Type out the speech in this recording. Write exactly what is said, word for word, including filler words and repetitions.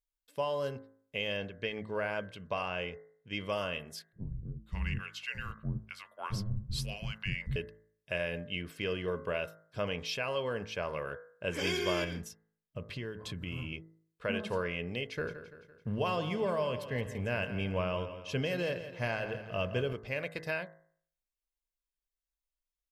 fallen and been grabbed by the vines. Cody Ernst Junior is, of course, slowly being... And you feel your breath coming shallower and shallower as these vines appear to be predatory in nature. While you are all experiencing that, meanwhile, Shamanda had a bit of a panic attack.